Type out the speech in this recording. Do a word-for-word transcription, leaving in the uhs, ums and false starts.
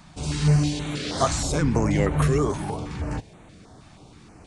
Assemble your crew.